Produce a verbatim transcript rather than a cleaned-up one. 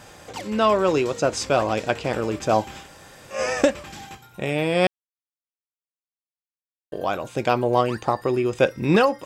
No, really, what's that spell? I, I can't really tell. And... oh, I don't think I'm aligned properly with it. Nope,